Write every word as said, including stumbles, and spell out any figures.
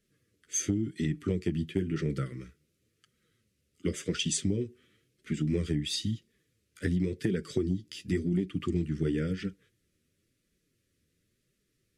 Feu et planque habituelle de gendarmes. Leur franchissement, plus ou moins réussi, alimentait la chronique déroulée tout au long du voyage,